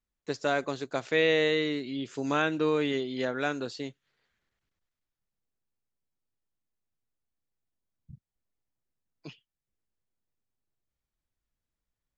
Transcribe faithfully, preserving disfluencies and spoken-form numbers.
Estaba con su café y, y fumando y, y hablando así.